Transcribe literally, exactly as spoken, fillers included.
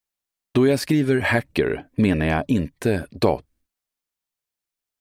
Då jag skriver hacker menar jag inte dator.